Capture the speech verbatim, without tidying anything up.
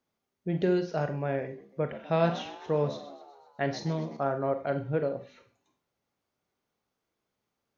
Winters are mild, but harsh frost and snow are not unheard of.